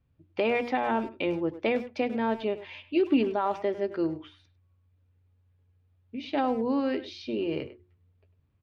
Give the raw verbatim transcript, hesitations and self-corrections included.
Their time and with their technology, you be lost as a goose. You sure would. Shit.